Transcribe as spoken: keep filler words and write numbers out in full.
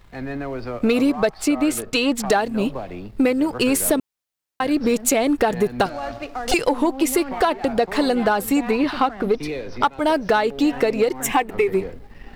ਮੇਰੇ ਬੱਚੇ ਦੇ ਸਟੇਜ ਡਰ ਨੇ ਮੈਨੂੰ ਇਸ ਸਮੇਂ ਬੇਚੈਨ ਕਰ ਦਿੱਤਾ ਕਿ ਉਹ ਕਿਸੇ ਘੱਟ ਦਖਲ ਅੰਦਾਜ਼ੀ ਦੇ ਹੱਕ ਵਿੱਚ ਆਪਣਾ ਗਾਇਕੀ ਕਰੀਅਰ ਛੱਡ ਦੇਵੇ।